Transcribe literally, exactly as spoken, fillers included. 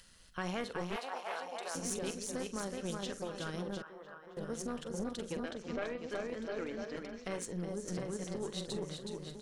I had already suspected that my friendship with Diana was not altogether as in wisdom was thought to.